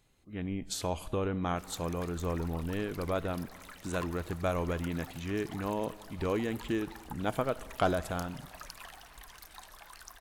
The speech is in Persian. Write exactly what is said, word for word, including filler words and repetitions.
یعنی ساختار مرد سالار ظالمانه و بعدم ضرورت برابری نتیجه، اینا ایده‌ای هستند که نه فقط غلطن